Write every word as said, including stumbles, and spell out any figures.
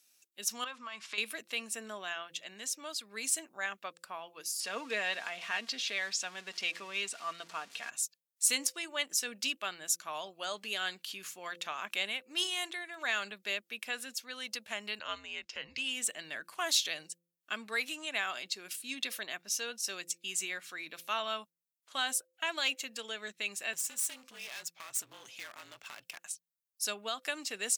It's one of my favorite things in the lounge, and this most recent wrap-up call was so good I had to share some of the takeaways on the podcast. Since we went so deep on this call, well beyond Q four talk, and it meandered around a bit because it's really dependent on the attendees and their questions, I'm breaking it out into a few different episodes so it's easier for you to follow. Plus, I like to deliver things as succinctly as possible here on the podcast. So welcome to this